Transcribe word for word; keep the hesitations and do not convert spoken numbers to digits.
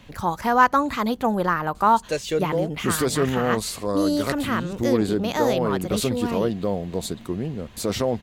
ขอแค่ว่าต้องทานให้ตรงเวลาแล้วก็อย่าลืมทานนะคะมีคำถามอื่นอีกไหมเอ่ยหมอจะได้ช่วย